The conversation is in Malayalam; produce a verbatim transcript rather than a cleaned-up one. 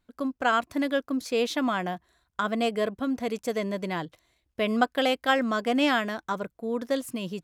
ക്കും പ്രാർത്ഥനകൾക്കും ശേഷമാണ് അവനെ ഗർഭം ധരിച്ചതെന്നതിനാൽ പെൺമക്കളേക്കാൾ മകനെയാണ് അവർ കൂടുതൽ സ്നേഹിച്ചത്.